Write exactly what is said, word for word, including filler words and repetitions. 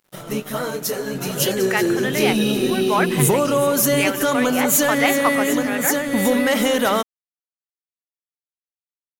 এই দোকানখনলৈ আহি মোৰ বৰ ভাল লাগিছে। সদায় সকলো ধৰণৰ